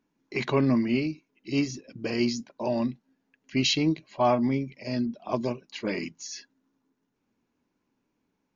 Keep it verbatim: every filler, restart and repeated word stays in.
Economy is based on fishing, farming and other trades.